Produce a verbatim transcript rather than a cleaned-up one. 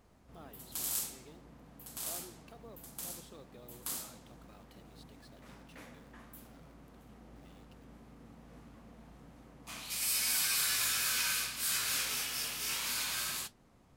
Hi, it's me again. Um, a couple of episodes ago, uh, I talked about Timmy Sticks at the Trader.